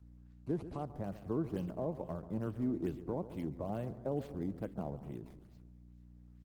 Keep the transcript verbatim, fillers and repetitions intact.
This podcast version of our interview is brought to you by L three Technologies.